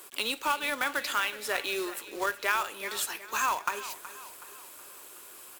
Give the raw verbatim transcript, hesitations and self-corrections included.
And you probably remember times that you've worked out and you're just like, wow, I